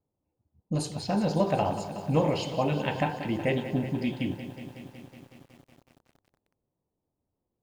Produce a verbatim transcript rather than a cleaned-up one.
Les façanes laterals no responen a cap criteri compositiu.